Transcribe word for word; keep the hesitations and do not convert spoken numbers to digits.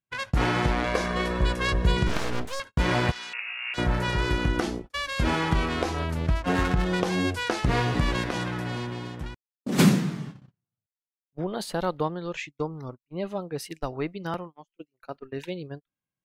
Bună seara, doamnelor și domnilor! Bine v-am găsit la webinarul nostru din cadrul evenimentului